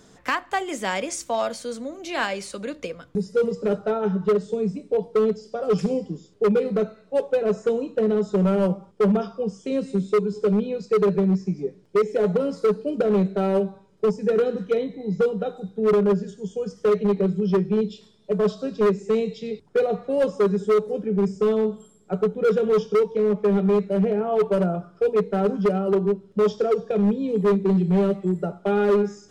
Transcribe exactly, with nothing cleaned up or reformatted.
catalisar esforços mundiais sobre o tema. Buscamos tratar de ações importantes para juntos, por meio da cooperação internacional, formar consensos sobre os caminhos que devemos seguir. Esse avanço é fundamental, considerando que a inclusão da cultura nas discussões técnicas do G vinte é bastante recente. Pela força de sua contribuição, a cultura já mostrou que é uma ferramenta real para fomentar o diálogo, mostrar o caminho do entendimento, da paz,